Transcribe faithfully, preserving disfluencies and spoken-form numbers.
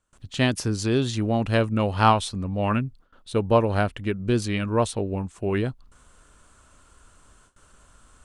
The chances is you won't have no house in the morning, so Bud'll have to get busy and rustle one for you.